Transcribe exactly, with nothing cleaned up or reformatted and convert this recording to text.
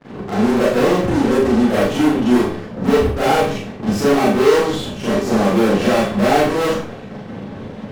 número trinta, letra indicativo de deputados e senadores, senador Jacques Wagner,